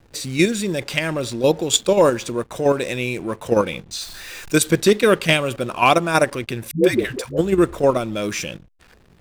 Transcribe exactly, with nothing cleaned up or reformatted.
It's using the camera's local storage to record any recordings. This particular camera has been automatically configured to only record on motion.